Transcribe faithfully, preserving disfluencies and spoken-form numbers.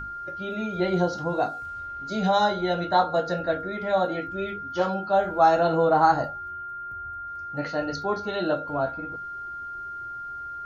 कीली यही हश्र होगा। जी हाँ, ये अमिताभ बच्चन का ट्वीट है और ये ट्वीट जमकर वायरल हो रहा है। नेक्स्ट नाइन स्पोर्ट्स के लिए लव कुमार की रिपोर्ट।